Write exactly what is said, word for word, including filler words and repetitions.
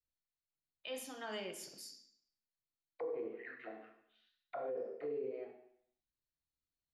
Es uno de esos. Ok, entiendo. A ver, eh,